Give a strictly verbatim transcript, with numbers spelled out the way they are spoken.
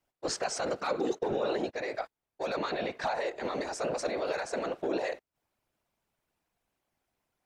उसका सदका कोई कबूल नहीं करेगा। उलमा ने लिखा है, इमाम हसन बसरी वगैरह से मनकूल है,